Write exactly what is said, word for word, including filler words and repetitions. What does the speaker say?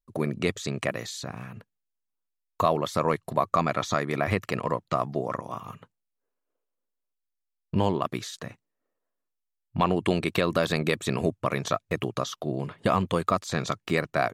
kuin Gepsin kädessään. Kaulassa roikkuva kamera sai vielä hetken odottaa vuoroaan. Nollapiste. Manu tunki keltaisen Gepsin hupparinsa etutaskuun ja antoi katsensa kiertää